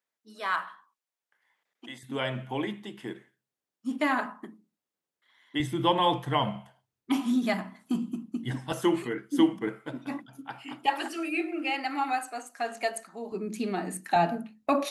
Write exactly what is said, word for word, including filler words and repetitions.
Ja. Bist du ein Politiker? Ja. Bist du Donald Trump? Ja. Ja, super, super. Ich habe es zum Üben, gell? Immer was, was ganz, ganz hoch im Thema ist gerade. Okay.